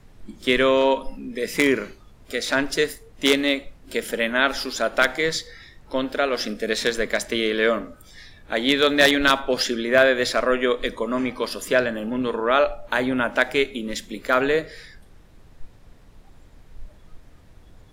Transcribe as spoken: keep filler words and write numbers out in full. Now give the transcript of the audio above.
Y quiero decir que Sánchez tiene que frenar sus ataques contra los intereses de Castilla y León. Allí donde hay una posibilidad de desarrollo económico-social en el mundo rural, hay un ataque inexplicable